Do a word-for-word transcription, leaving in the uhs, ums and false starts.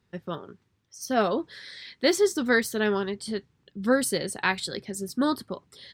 my phone. So this is the verse that I wanted to, verses actually, because it's multiple.